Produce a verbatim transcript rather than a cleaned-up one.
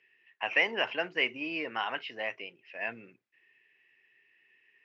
هتلاقي إن الأفلام زي دي ما عملش زيها تاني، فاهم؟